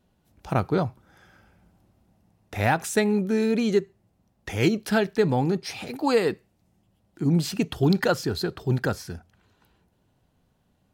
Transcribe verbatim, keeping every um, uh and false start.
팔았고요. 대학생들이 이제 데이트할 때 먹는 최고의 음식이 돈가스였어요. 돈가스.